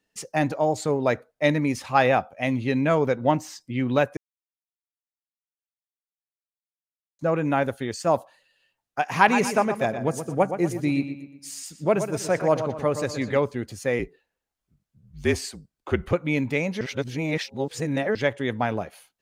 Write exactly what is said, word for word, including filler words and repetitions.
and also like enemies high up. And you know that once you let this Snowden neither for yourself, uh, how do you how stomach do you that? that? What's, What's the, what, what is, is the what is what the is psychological, psychological process you go through to say this could put me in danger in the trajectory of my life?